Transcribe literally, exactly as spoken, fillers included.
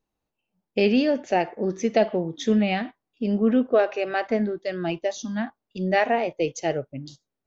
Heriotzak utzitako hutsunea, ingurukoak ematen duten maitasuna, indarra eta itxaropena.